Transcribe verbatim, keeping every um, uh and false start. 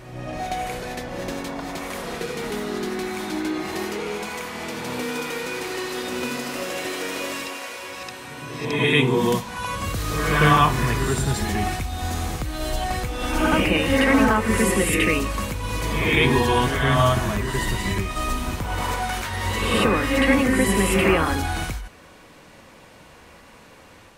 Hey Google, turn off my Christmas tree. Okay, turning off the Christmas tree. Hey Google, turn on my Christmas tree. Sure, turning Christmas tree on.